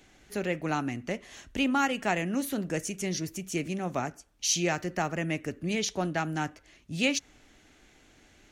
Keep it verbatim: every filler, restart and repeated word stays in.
regulamente, primarii care nu sunt găsiți în justiție vinovați și atâta vreme cât nu ești condamnat, ești